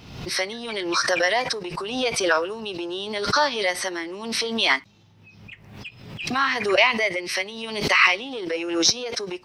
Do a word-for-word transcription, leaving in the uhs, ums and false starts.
فني المختبرات بكلية العلوم بنين القاهرة ثمانين بالمئة. معهد إعداد فني التحاليل البيولوجية